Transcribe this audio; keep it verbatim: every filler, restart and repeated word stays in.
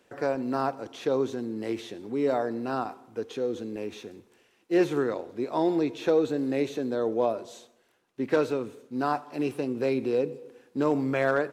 not a chosen nation. We are not the chosen nation. Israel, the only chosen nation there was, because of not anything they did, no merit,